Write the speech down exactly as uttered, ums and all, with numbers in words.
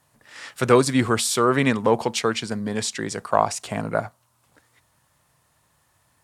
For those of you who are serving in local churches and ministries across Canada.